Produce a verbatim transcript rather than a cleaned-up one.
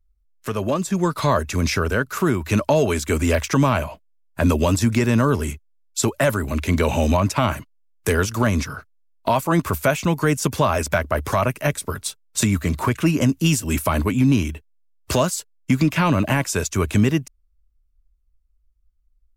For the ones who work hard to ensure their crew can always go the extra mile, and the ones who get in early so everyone can go home on time, there's Grainger, offering professional-grade supplies backed by product experts so you can quickly and easily find what you need. Plus, you can count on access to a committed